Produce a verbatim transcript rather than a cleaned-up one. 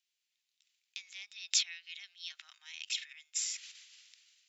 and then they interrogated me about my experience.